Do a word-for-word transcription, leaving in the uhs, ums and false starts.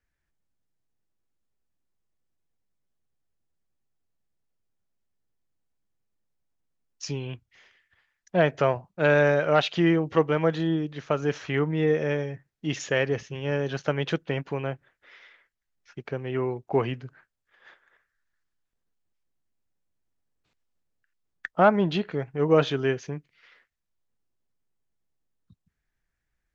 Sim. É, então, é, eu acho que o problema de, de fazer filme é, e série, assim, é justamente o tempo, né? Fica meio corrido. Ah, me indica. Eu gosto de ler, assim.